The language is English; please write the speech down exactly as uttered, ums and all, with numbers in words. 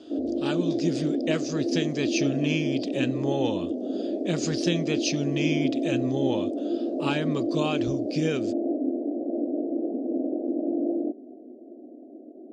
I will give you everything that you need and more. Everything that you need and more. I am a God who gives.